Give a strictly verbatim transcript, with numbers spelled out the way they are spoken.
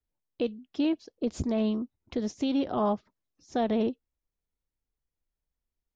It gives its name to the city of Surrey.